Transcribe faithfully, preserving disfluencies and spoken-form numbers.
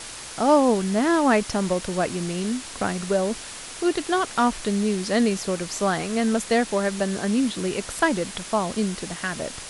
"Oh, now I tumble to what you mean," cried Will, who did not often use any sort of slang, and must therefore have been unusually excited to fall into the habit.